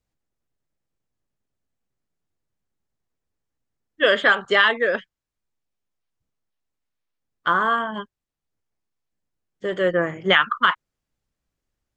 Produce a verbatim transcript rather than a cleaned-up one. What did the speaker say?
热上加热啊！对对对，凉快。